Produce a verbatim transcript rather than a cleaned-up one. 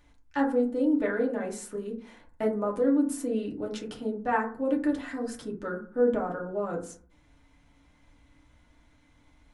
everything very nicely, and Mother would see when she came back what a good housekeeper her daughter was.